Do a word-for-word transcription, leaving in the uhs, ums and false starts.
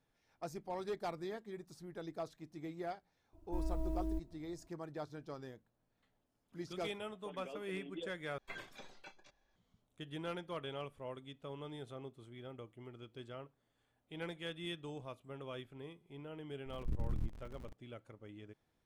ਅਸੀਂ ਅਪੋਲੋਜੀ ਕਰਦੇ ਹਾਂ ਕਿ ਜਿਹੜੀ ਤਸਵੀਰ ਟੈਲੀਕਾਸਟ ਕੀਤੀ ਗਈ ਹੈ ਉਹ ਸਾਡੇ ਤੋਂ ਗਲਤ ਕੀਤੀ ਗਈ, ਇਸ ਖਿਮਾ ਨੂੰ ਜਾਣਨਾ ਚਾਹੁੰਦੇ ਹਾਂ ਪਲੀਜ਼। ਕਿਉਂਕਿ ਇਹਨਾਂ ਨੂੰ ਤਾਂ ਬਸ ਇਹੀ ਪੁੱਛਿਆ ਗਿਆ ਕਿ ਜਿਨ੍ਹਾਂ ਨੇ ਤੁਹਾਡੇ ਨਾਲ ਫਰਾਡ ਕੀਤਾ ਉਹਨਾਂ ਦੀਆਂ ਸਾਨੂੰ ਤਸਵੀਰਾਂ ਡਾਕੂਮੈਂਟ ਦਿੱਤੇ ਜਾਣ। ਇਹਨਾਂ ਨੇ ਕਿਹਾ ਜੀ ਇਹ ਦੋ ਹਸਬੈਂਡ ਵਾਈਫ ਨੇ, ਇਹਨਾਂ ਨੇ ਮੇਰੇ ਨਾਲ ਫਰਾਡ ਕੀਤਾ ਗਾ ਬੱਤੀ ਲੱਖ ਰੁਪਈਏ ਦੇ।